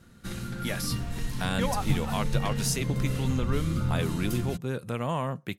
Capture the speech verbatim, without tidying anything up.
Yes. And, you know, you know, are, are disabled people in the room? I really hope that there are, because